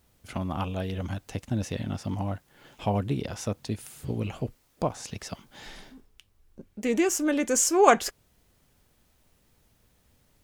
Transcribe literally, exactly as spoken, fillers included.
från alla i de här tecknade serierna som har, har det. Så att vi får väl hoppas liksom. Det är det som är lite svårt.